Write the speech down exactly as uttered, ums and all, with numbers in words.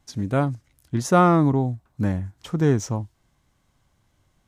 일상으로 네 초대해서